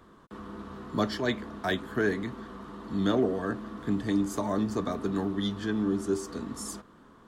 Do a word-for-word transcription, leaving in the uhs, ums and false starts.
Much like I Krig, Melår contains songs about the Norwegian resistance.